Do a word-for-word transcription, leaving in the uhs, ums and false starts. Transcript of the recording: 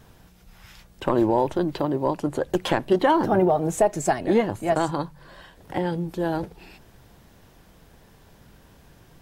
Tony Walton. Tony Walton said, it can't be done. Tony Walton, the set designer. Yes. Yes. Uh-huh. And uh,